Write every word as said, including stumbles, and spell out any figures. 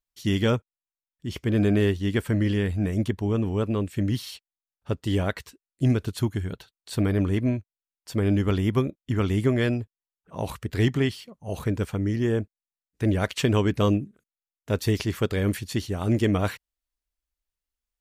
Jäger. Ich bin in eine Jägerfamilie hineingeboren worden und für mich hat die Jagd immer dazugehört. Zu meinem Leben, zu meinen Überlebung, Überlegungen, auch betrieblich, auch in der Familie. Den Jagdschein habe ich dann tatsächlich vor dreiundvierzig Jahren gemacht.